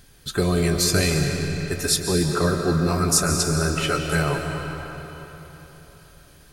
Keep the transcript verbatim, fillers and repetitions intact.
It was going insane. It displayed garbled nonsense and then shut down.